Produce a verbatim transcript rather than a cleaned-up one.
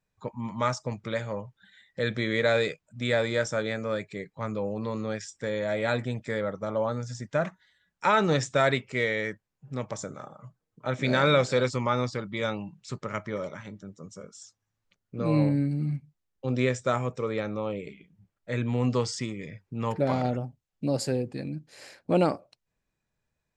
co- más complejo el vivir a di- día a día sabiendo de que cuando uno no esté, hay alguien que de verdad lo va a necesitar, a no estar y que no pase nada. Al final los seres humanos se olvidan súper rápido de la gente, entonces no, Mm, un día estás, otro día no, y el mundo sigue, no para. claro, no se detiene. Bueno,